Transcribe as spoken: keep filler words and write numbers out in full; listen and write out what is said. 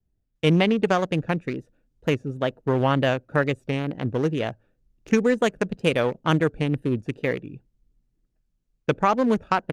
In many developing countries, places like Rwanda, Kyrgyzstan, and Bolivia, tubers like the potato underpin food security. The problem with hot